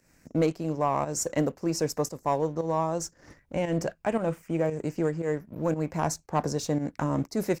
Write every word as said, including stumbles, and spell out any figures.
making laws, and the police are supposed to follow the laws. And I don't know if you guys, if you were here when we passed Proposition um, two fifty.